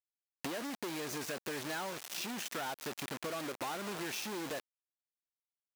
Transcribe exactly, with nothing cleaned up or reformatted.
The other thing is, is that there's now shoe straps that you can put on the bottom of your shoe that